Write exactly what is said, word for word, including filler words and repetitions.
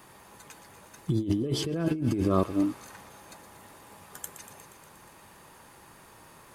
Yella kra i d-iḍerrun.